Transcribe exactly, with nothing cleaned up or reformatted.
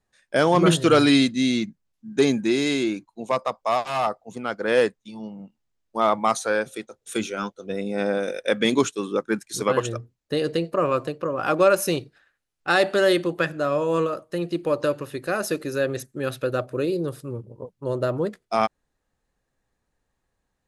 É uma Imagina. mistura ali de dendê, com vatapá, com vinagrete, um, uma massa é feita com feijão também. É, é bem gostoso. Eu acredito que você vai gostar. Imagina. Tem, eu tenho que provar, eu tenho que provar. Agora sim, aí por aí por perto da orla, tem tipo hotel pra ficar, se eu quiser me, me hospedar por aí, não, não, não andar muito? Ah,